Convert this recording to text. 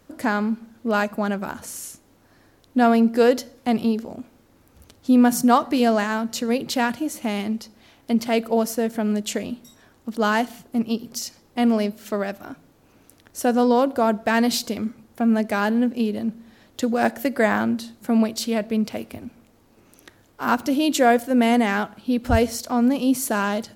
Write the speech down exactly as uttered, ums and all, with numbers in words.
become like one of us, knowing good and evil. He must not be allowed to reach out his hand and take also from the tree of life and eat and live forever. So the Lord God banished him from the Garden of Eden to work the ground from which he had been taken. After he drove the man out, he placed on the east side